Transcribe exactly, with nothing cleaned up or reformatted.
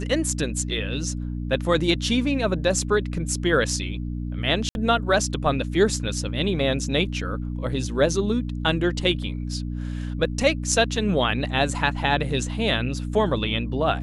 instance is that for the achieving of a desperate conspiracy, a man should not rest upon the fierceness of any man's nature or his resolute undertakings, but take such an one as hath had his hands formerly in blood.